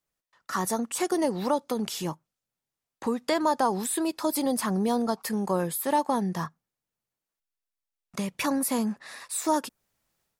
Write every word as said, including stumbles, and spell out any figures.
가장 최근에 울었던 기억. 볼 때마다 웃음이 터지는 장면 같은 걸 쓰라고 한다. 내 평생 수학이